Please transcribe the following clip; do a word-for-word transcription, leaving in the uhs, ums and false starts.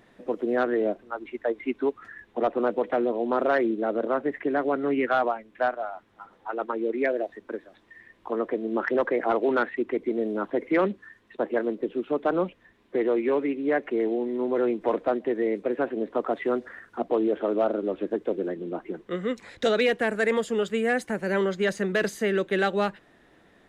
oportunidad de hacer una visita in situ por la zona de Portal de Gomarra y la verdad es que el agua no llegaba a entrar a, a, a la mayoría de las empresas, con lo que me imagino que algunas sí que tienen afección, especialmente sus sótanos, pero yo diría que un número importante de empresas en esta ocasión ha podido salvar los efectos de la inundación. Uh-huh. Todavía tardaremos unos días, tardará unos días en verse lo que el agua